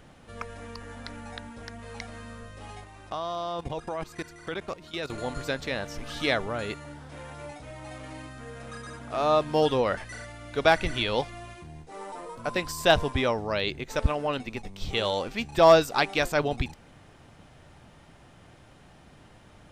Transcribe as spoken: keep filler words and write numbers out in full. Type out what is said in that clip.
Um, Hope Ross gets critical. He has a one percent chance. Yeah, right. Uh, Moldor. Go back and heal. I think Seth will be alright, except I don't want him to get the kill. If he does, I guess I won't be...